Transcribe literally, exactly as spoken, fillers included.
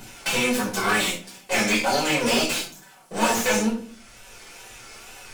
He's a three, and the only mate was him.